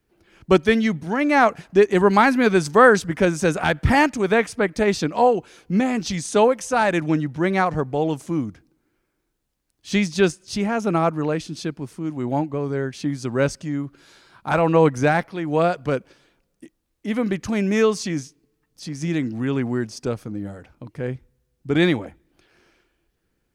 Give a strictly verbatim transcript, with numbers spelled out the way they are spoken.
But then you bring out, the, it reminds me of this verse because it says, I pant with expectation. Oh, man, she's so excited when you bring out her bowl of food. She's just, she has an odd relationship with food. We won't go there. She's a rescue. I don't know exactly what, but even between meals, she's she's eating really weird stuff in the yard, okay? But anyway,